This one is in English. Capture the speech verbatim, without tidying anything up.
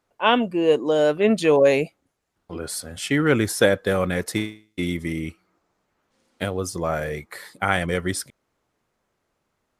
I'm good, love. Enjoy. Listen, she really sat there on that T V and was like, I am every skin.